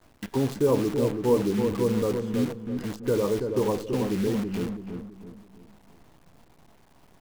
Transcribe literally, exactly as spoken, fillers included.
Tu conserves le contrôle de Nikon Matsu jusqu'à la restauration de Meiji.